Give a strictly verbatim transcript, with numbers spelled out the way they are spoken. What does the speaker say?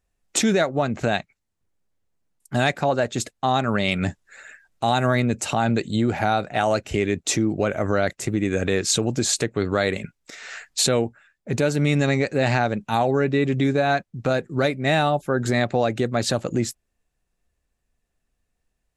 to that one thing. And I call that just honoring, honoring the time that you have allocated to whatever activity that is. So we'll just stick with writing. So it doesn't mean that I, that I have an hour a day to do that. But right now, for example, I give myself at least